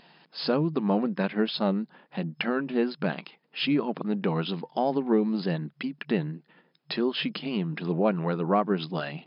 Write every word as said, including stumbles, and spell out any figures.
So the moment that her son had turned his back, she opened the doors of all the rooms and peeped in, till she came to the one where the robbers lay.